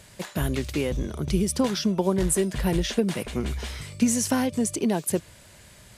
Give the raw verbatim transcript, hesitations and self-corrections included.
behandelt werden und die historischen Brunnen sind keine Schwimmbecken. Dieses Verhalten ist inakzeptabel.